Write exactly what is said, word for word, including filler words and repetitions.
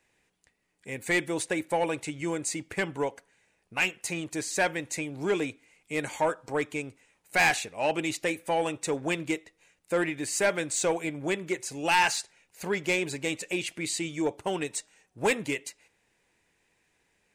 And Fayetteville State falling to U N C Pembroke nineteen to seventeen, really in heartbreaking fashion. Albany State falling to Wingate thirty to seven. So in Wingate's last three games against H B C U opponents, Wingate